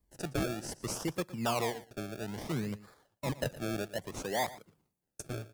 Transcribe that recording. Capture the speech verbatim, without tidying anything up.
It's a very specific model of a machine, and that's really what offers so often.